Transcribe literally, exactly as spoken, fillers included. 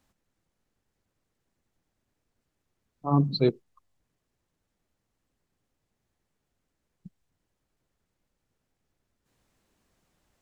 हाँ सही।